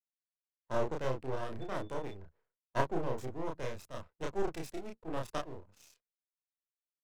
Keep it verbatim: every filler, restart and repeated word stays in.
haukoteltuaan hyvän tovin, Aku nousi vuoteesta ja kurkisti ikkunasta ulos.